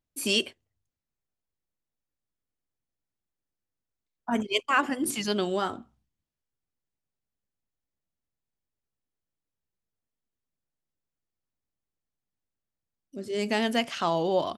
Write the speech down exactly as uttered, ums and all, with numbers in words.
棋啊，你连达芬奇都能忘。我觉得刚刚在考我。